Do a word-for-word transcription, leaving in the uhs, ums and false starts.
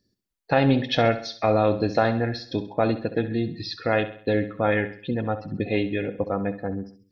Timing charts allow designers to qualitatively describe the required kinematic behavior of a mechanism.